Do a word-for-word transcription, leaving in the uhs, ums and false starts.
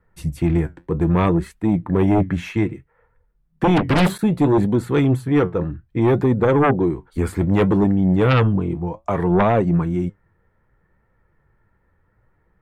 десяти лет подымалась ты к моей пещере. Ты присытилась бы своим светом и этой дорогою, если б не было меня, моего орла и моей